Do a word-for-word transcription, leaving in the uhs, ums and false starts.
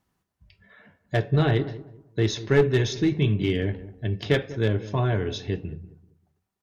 At night, they spread their sleeping gear and kept their fires hidden.